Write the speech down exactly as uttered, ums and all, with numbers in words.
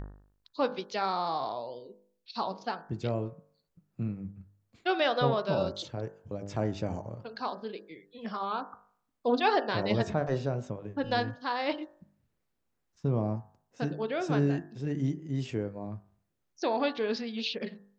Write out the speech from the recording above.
会比较好上，比较嗯，就没有那么的。我猜，我来猜一下好了。纯考试领域，嗯，好啊，我觉得很难诶，我来猜一下什么领域？很难猜。是吗？很，我觉得蛮难。是是医医学吗？怎么会觉得是医学？